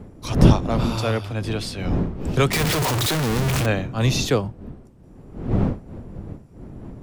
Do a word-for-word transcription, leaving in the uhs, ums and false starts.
같아 라고 문자를 아... 보내드렸어요. 이렇게 또 걱정이 네. 아니시죠?